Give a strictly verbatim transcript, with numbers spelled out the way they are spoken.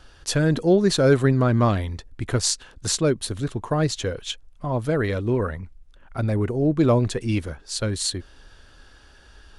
turned all this over in my mind because the slopes of Little Christchurch are very alluring, and they would all belong to Eva so soon.